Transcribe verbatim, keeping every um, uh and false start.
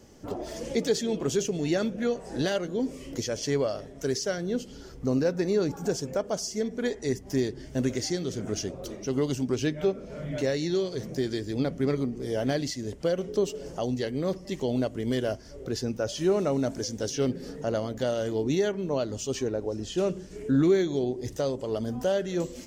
Este ha sido un proceso muy amplio, largo, que ya lleva tres años, donde ha tenido distintas etapas, siempre este, enriqueciéndose el proyecto. Yo creo que es un proyecto que ha ido este, desde un primer eh, análisis de expertos, a un diagnóstico, a una primera presentación, a una presentación a la bancada de gobierno, a los socios de la coalición, luego estado parlamentario.